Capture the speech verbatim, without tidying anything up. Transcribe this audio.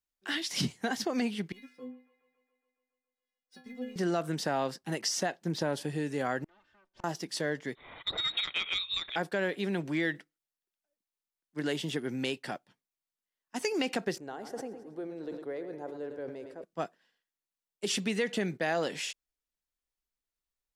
Actually, that's what makes you beautiful. So people need to love themselves and accept themselves for who they are, not have plastic surgery. I've got a, even a weird relationship with makeup. I think makeup is nice. I think women look great when they have a little bit of makeup, but it should be there to embellish.